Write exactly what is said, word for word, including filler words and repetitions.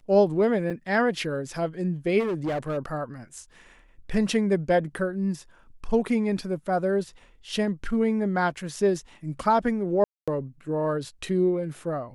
Old women and amateurs have invaded the upper apartments, pinching the bed curtains, poking into the feathers, shampooing the mattresses, and clapping the wardrobe drawers to and fro.